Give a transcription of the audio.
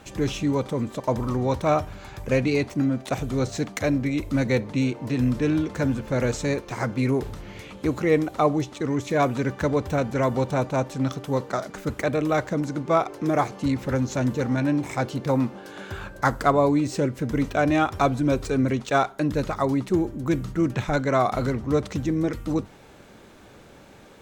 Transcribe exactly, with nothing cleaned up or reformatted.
ሽዶሽ ህይወቶም ተቀብርሉ ቦታ ረድኤት ንምብጣሕ ዝወስድ ቀንዲ መገዲ ድልድል ከም ዝፈረሰ ተሓቢሩ ዩክሬን ኣብ ውሽጢ ሩስያ ኣብ ዝርከቡ ወታደራዊ ቦታታት ንኽትወቅዕ ክፍቀደላ ከም ዝግባእ መራሕቲ ፈረንሳይን ጀርመንን ሓቲቶም ዓቃባዊ ሰልፊ ብሪጣንያ ኣብ ዝመጽእ ምርጫ እንተተዓዊቱ ግዱድ ሃገራዊ ኣገልግሎት ክጅምር